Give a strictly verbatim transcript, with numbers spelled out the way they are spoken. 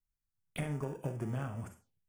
angle of the mouth